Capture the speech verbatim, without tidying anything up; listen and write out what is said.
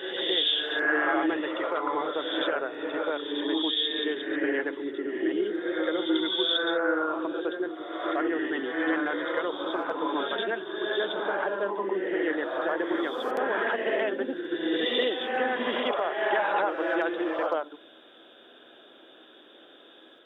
ايش عملنا اتفاق مع وزاره التجاره، اتفاق باش ما يفوتش انتاج ثمانية آلاف ومئتين وثمانين كالو، باش ما يفوتش خمسطاش ألف وتسعمائة وثمانين، لان الكالو وصل حتى ثمنطاش ألف والدجاج وصل حتى ثمانية آلاف تسعة آلاف ومئة وخمسين. حتى الان بالنسبه للانتاج كان في انخفاض، كاع هابط، يعجبني الانخفاض.